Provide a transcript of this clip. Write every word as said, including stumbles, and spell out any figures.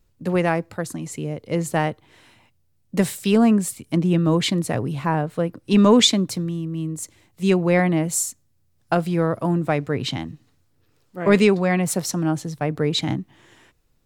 the way that I personally see it is that the feelings and the emotions that we have, like emotion to me means the awareness of your own vibration, right, or the awareness of someone else's vibration.